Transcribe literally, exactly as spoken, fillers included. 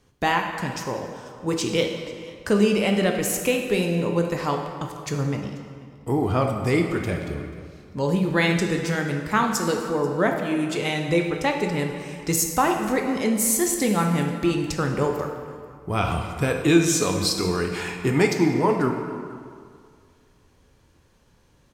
back control, which he did. Khalid ended up escaping with the help of Germany. Oh, how did they protect him? Well, he ran to the German consulate for refuge and they protected him despite Britain insisting on him being turned over. Wow, that is some story. It makes me wonder